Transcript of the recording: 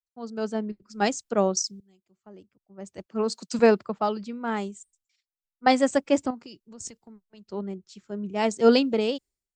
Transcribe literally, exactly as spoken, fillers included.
Com os meus amigos mais próximos, né, que eu falei que eu converso até pelos cotovelo, porque eu falo demais. Mas essa questão que você comentou, né, de familiares, eu lembrei